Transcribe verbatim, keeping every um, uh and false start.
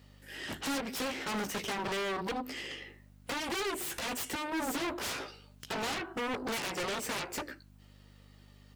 Halbuki anlatırken bile yoruldum. Evdeyiz, kaçtığımız yok. Ama bu ne aceleyse artık.